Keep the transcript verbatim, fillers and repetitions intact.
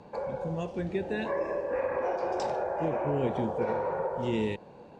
Come up and get that. Good boy, Jupiter. Yeah.